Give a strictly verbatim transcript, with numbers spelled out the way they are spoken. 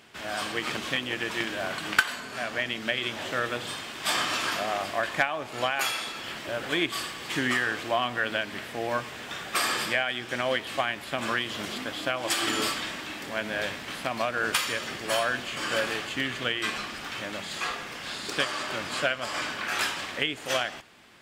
and we continue to do that. We have any mating service. Uh, our cows last at least two years longer than before. Yeah, you can always find some reasons to sell a few when the, some udders get large, but it's usually in the sixth and seventh, eighth lect.